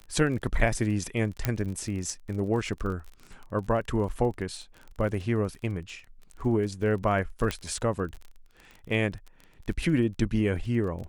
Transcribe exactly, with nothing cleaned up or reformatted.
Certain capacities and tendencies in the worshipper are brought to a focus by the hero's image, who is thereby first discovered, and deputed to be a hero.